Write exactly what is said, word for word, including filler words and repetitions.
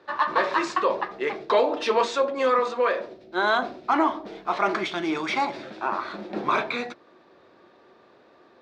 Mephisto je kouč osobního rozvoje. A? Ano, a Frankenstein je jeho šéf. A Market